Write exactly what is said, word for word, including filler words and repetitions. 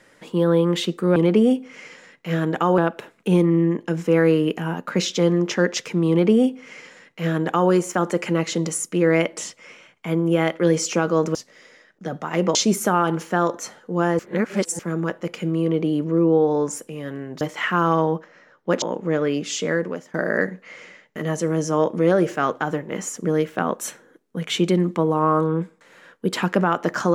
healing. She grew up in unity and always up in a very uh, Christian church community and always felt a connection to spirit and yet really struggled with the Bible. She saw and felt was nervous from what the community rules and with how what really shared with her. And as a result, really felt otherness, really felt like she didn't belong. We talk about the